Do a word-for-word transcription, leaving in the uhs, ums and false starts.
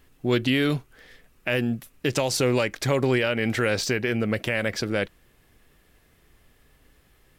would you? And it's also like totally uninterested in the mechanics of that.